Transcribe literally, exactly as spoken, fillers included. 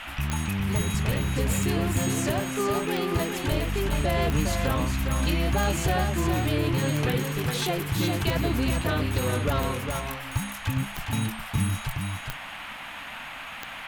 Let's make the silver circle ring, let's make it very strong. Give our circle ring a great big shake, together we can't go wrong.